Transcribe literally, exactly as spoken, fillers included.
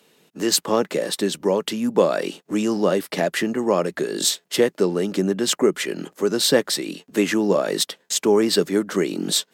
This podcast is brought to you by Real Life Captioned Eroticas. Check the link in the description for the sexy, visualized stories of your dreams.